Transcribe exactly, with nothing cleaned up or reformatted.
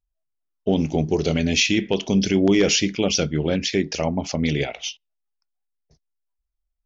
Un comportament així pot contribuir a cicles de violència i trauma familiars.